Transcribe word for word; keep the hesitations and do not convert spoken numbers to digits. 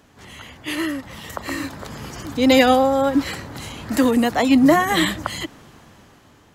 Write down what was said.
Yun na yun. Donut, ayun na.